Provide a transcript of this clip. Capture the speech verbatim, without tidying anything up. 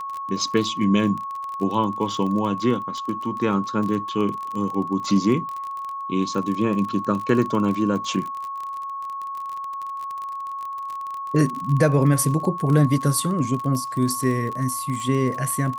l'espèce humaine aura encore son mot à dire parce que tout est en train d'être euh, robotisé et ça devient inquiétant. Quel est ton avis là-dessus? Euh, D'abord, merci beaucoup pour l'invitation. Je pense que c'est un sujet assez important